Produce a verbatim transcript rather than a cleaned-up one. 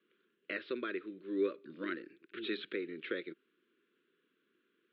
as somebody who grew up running, participating in track and